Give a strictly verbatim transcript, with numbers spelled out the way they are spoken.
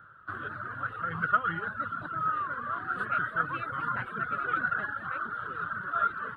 I know, yeah.